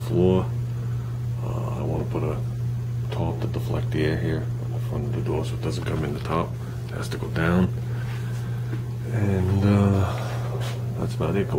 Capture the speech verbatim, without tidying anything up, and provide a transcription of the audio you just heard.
floor. Uh, I want to put a top to deflect the air here on the front of the door so it doesn't come in the top. It has to go down. And uh, that's about it.